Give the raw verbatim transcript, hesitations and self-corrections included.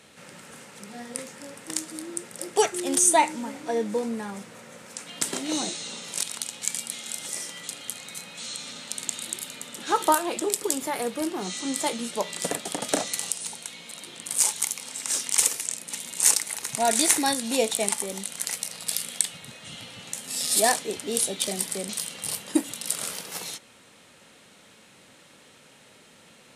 Put inside my album now. What? How about like don't put inside album lah. Put inside this box. Wow, this must be a champion. Yup, it is a champion.